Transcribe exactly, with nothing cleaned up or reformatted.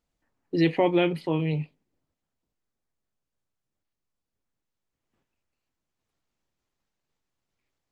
It's a problem for me.